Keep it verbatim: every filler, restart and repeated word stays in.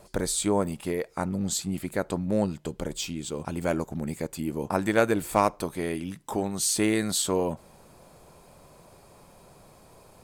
espressioni che hanno un significato molto preciso a livello comunicativo, al di là del fatto che il consenso